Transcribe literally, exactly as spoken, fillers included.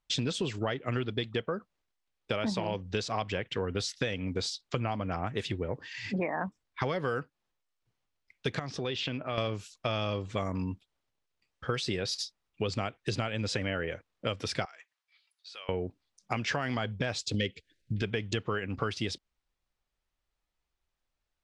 This was right under the Big Dipper that I mm-hmm. saw this object or this thing, this phenomena, if you will. Yeah. However, the constellation of of um, Perseus was not is not in the same area of the sky. So I'm trying my best to make the Big Dipper and Perseus